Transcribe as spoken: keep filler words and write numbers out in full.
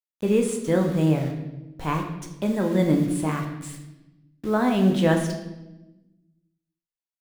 It is still there, packed in the linen sacks, lying just